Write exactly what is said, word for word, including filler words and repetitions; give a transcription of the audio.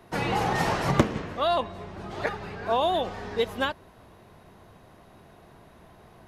Oh! Oh! It's not